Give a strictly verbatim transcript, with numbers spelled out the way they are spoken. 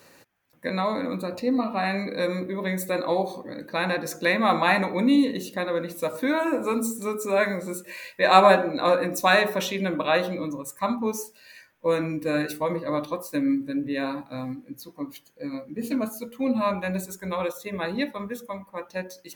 genau in unser Thema rein. Ähm, übrigens dann auch äh, kleiner Disclaimer, meine Uni, ich kann aber nichts dafür, sonst sozusagen, es ist, wir arbeiten in zwei verschiedenen Bereichen unseres Campus und äh, ich freue mich aber trotzdem, wenn wir ähm, in Zukunft äh, ein bisschen was zu tun haben, denn das ist genau das Thema hier vom Viscom Quartett. Ich